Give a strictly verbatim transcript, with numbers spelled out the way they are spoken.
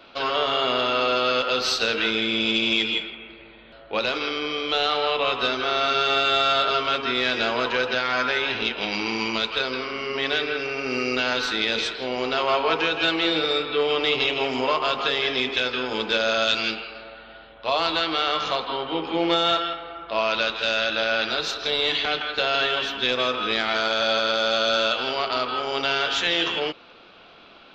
السبيل ولما ورد ماء مدين وجد عليه أمة من الناس يسقون ووجد من دونهم امرأتين تذودان قال ما خطبكما قالتا لا نسقي حتى يصدر الرعاء وأبونا شيخ